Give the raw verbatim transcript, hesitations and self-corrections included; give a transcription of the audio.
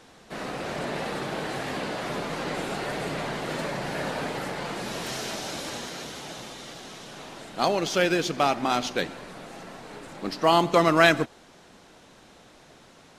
I want to say this about my state. When Strom Thurmond ran for